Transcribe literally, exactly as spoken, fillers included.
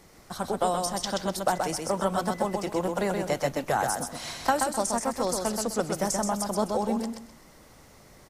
ახალგაზრდა საჩხერლებს პარტიის პროგრამა და პოლიტიკური პრიორიტეტები გააცნო. თავისუფალ საქართველოს ხელისუფლების დასამარცხებლად ორი